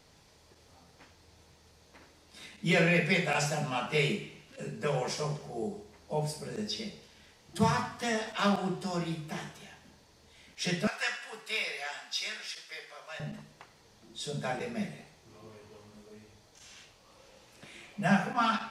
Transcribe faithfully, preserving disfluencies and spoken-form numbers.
El repetă asta în Matei douăzeci și opt cu optsprezece. Toată autoritatea și toată puterea în cer și pe pământ sunt ale mele. Dar acum